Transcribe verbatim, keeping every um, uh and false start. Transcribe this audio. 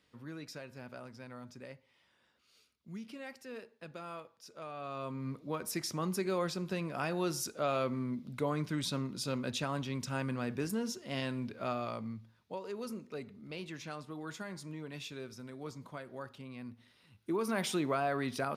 Really excited to have Alexander on today. We connected about, um, what, six months ago or something. I was um, going through some, some a challenging time in my business, and um, well, it wasn't like major challenge, but we were trying some new initiatives and it wasn't quite working. And it wasn't actually why I reached out